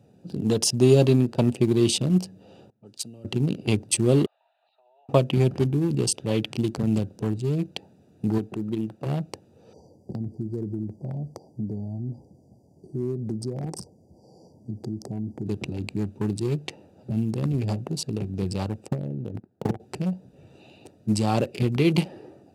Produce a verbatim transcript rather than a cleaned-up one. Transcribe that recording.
That's there in configurations, but it's not in actual. What you have to do, just right click on that project, go to build path, configure build path, then add jars. It will come to that like your project, and then you have to select the jar file, then okay, jar added.